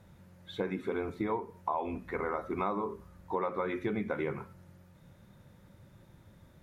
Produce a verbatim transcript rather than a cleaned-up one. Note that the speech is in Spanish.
se diferenció, aunque relacionado, con la tradición italiana.